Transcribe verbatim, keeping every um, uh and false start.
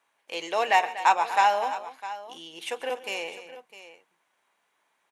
el dólar ha bajado y yo creo que